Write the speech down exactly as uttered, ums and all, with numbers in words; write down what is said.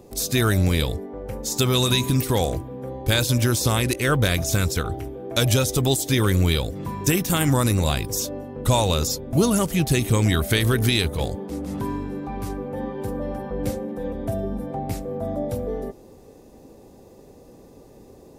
steering wheel, stability control, passenger side airbag sensor, adjustable steering wheel, daytime running lights. Call us, we'll help you take home your favorite vehicle.